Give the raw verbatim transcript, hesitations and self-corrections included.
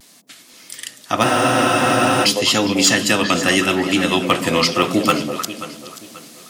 Abans deixeu un missatge a la pantalla de l'ordinador perquè no es preocupen.